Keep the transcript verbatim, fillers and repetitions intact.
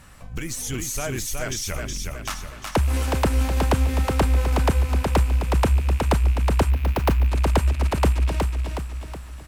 Brício Salles Fashion.